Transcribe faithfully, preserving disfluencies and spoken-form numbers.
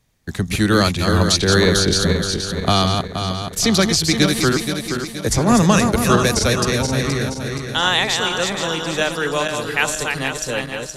your computer onto your home stereo system. Um, uh, it seems like this would be good for, it's a lot of money, but for a bedside table maybe? Uh, actually, it doesn't really do that very well because it has to connect to